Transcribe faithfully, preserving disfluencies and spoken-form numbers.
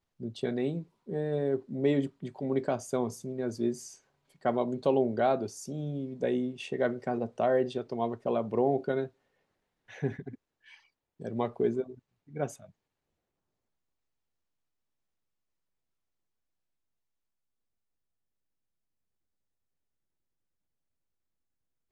Não tinha nem é, meio de, de comunicação, assim, né? Às vezes ficava muito alongado, assim, e daí chegava em casa à tarde, já tomava aquela bronca, né? Era uma coisa engraçada.